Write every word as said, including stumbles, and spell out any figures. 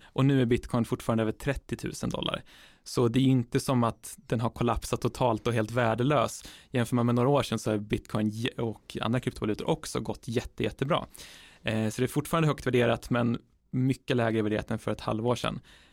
Och nu är bitcoin fortfarande över trettio tusen dollar. Så det är inte som att den har kollapsat totalt och helt värdelös. Jämför man med några år sedan så är bitcoin och andra kryptovalutor också gått jätte, jättebra. Så det är fortfarande högt värderat, men mycket lägre värderat än för ett halvår sedan.